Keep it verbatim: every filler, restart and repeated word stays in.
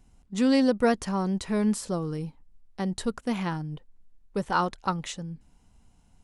Julie Le Breton turned slowly and took the hand without unction.